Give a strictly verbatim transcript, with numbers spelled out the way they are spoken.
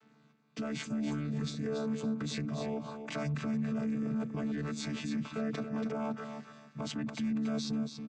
Gleichwohl wisst ihr so ein bisschen auch, klein, klein, hat man hier eine Zeche, vielleicht hat man da was mitgehen lassen.